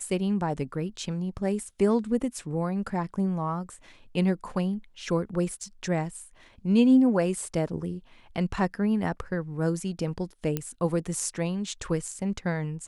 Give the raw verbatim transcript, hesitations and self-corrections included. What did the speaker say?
sitting by the great chimney place filled with its roaring, crackling logs, in her quaint, short-waisted dress, knitting away steadily and puckering up her rosy, dimpled face over the strange twists and turns